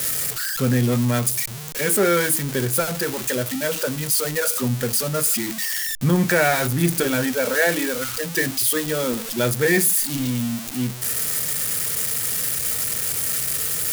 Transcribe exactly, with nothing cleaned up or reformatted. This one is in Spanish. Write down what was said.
con Elon Musk. Eso es interesante porque al final también sueñas con personas que nunca has visto en la vida real y de repente en tu sueño las ves y, y